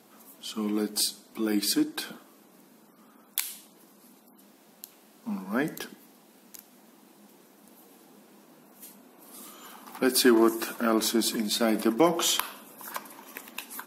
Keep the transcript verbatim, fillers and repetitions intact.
So let's place it. All right. Let's see what else is inside the box.